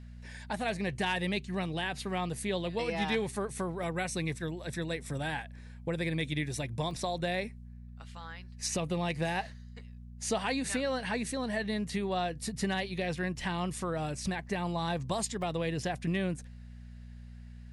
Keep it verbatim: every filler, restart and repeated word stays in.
I thought I was going to die. They make you run laps around the field. Like, what would yeah. you do for for uh, wrestling if you're if you're late for that? What are they going to make you do? Just like bumps all day? A fine. Something like that. So how you no. feeling? How you feeling heading into uh, t- tonight? You guys are in town for uh, SmackDown Live. Buster, by the way, this afternoon's